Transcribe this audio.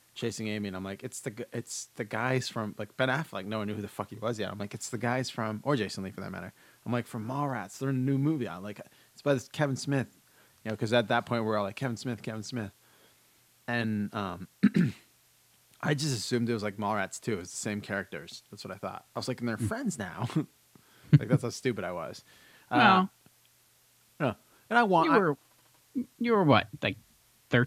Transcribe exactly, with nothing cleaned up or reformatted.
Chasing Amy, and I'm like, it's the it's the guys from like Ben Affleck. No one knew who the fuck he was yet. I'm like, it's the guys from, or Jason Lee for that matter. I'm like, from Mallrats. They're in a new movie. I'm like, it's by this Kevin Smith, you know, because at that point we're all like Kevin Smith, Kevin Smith, and um, I just assumed it was like Mallrats too. It's the same characters. That's what I thought. I was like, and they're friends now. Like that's how stupid I was. Uh, no, no, and I want you were I, you were what like.